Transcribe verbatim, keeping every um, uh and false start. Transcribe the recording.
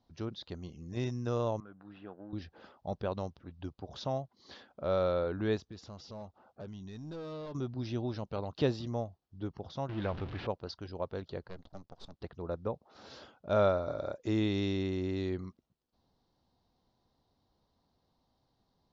Jones qui a mis une énorme bougie rouge en perdant plus de deux pour cent. Euh, le S and P cinq cents a mis une énorme bougie rouge en perdant quasiment deux pour cent. Lui, il est un peu plus fort parce que je vous rappelle qu'il y a quand même trente pour cent de techno là-dedans. Euh, et...